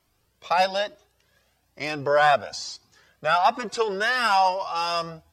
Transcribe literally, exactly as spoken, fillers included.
Pilate and Barabbas. Now, up until now, um,